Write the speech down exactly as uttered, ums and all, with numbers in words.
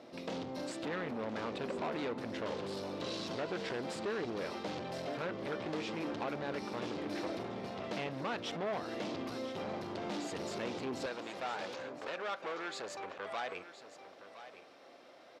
Steering wheel mounted audio controls. Leather trimmed steering wheel. Front air conditioning automatic climate control. And much more. Since nineteen seventy-five, Bedrock Motors has been providing